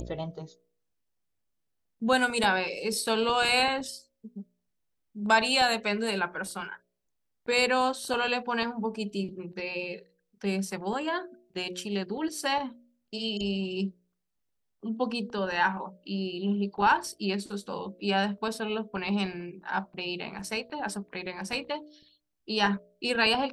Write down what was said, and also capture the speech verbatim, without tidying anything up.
diferentes. Bueno, mira, ve, solo es, varía, depende de la persona, pero solo le pones un poquitín de, de cebolla, de chile dulce y un poquito de ajo y los licuás y eso es todo. Y ya después solo los pones en, a freír en aceite, a sofreír en aceite y ya. Y rayas el